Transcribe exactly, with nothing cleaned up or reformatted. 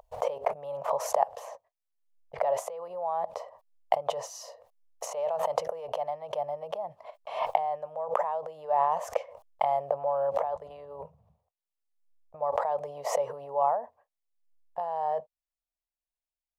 take meaningful steps. You've got to say what you want and just say it authentically again and again and again. And the more proudly you ask, and the more proudly you, more proudly you say who you are, uh,